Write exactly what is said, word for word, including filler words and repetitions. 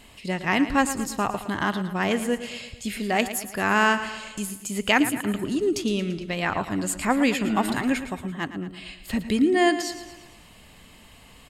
wieder reinpasst, und zwar auf eine Art und Weise, die vielleicht sogar diese, diese ganzen Androiden-Themen, die wir ja auch in Discovery schon oft angesprochen hatten, verbindet